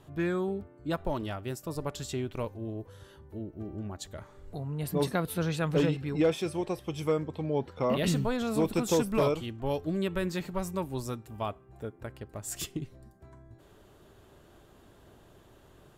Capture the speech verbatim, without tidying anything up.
był Japonia, więc to zobaczycie jutro u, u, u, u Maćka. U mnie jestem no, ciekawy, co żeś tam wyrzeźbił. Ja się złota spodziewałem, bo to młotka. Ja się boję, że są tylko trzy bloki, bo u mnie będzie chyba znowu ze dwa te takie paski.